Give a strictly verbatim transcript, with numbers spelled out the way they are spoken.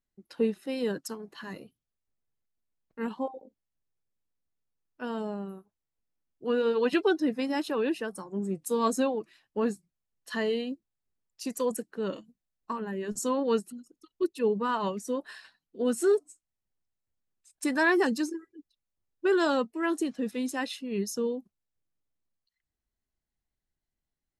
颓废的状态。然后呃，我我就不能颓废下去，我就需要找东西做啊，所以我我才去做这个。后来有时候我做不久吧，我说我是简单来讲，就是为了不让自己颓废下去，说